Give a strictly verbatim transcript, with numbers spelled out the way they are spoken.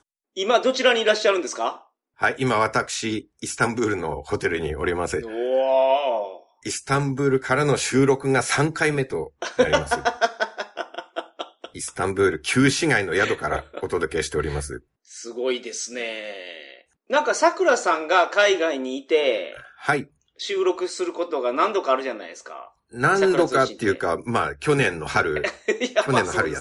今どちらにいらっしゃるんですか？はい、今私、イスタンブールのホテルにおります。おー。イスタンブールからの収録がさんかいめとなります。イスタンブール旧市街の宿からお届けしております。すごいですね。なんか桜さんが海外にいて、はい。収録することが何度かあるじゃないですか。何度かっていうか、まあ去年の春、去年の春や